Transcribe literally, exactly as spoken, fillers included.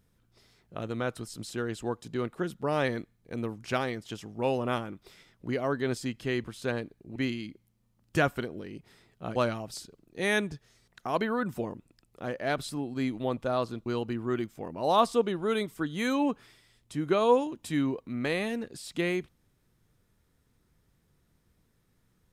Uh, the Mets with some serious work to do. And Chris Bryant and the Giants just rolling on. We are going to see K percent be definitely uh, playoffs. And I'll be rooting for him. I absolutely one thousand will be rooting for him. I'll also be rooting for you to go to Manscaped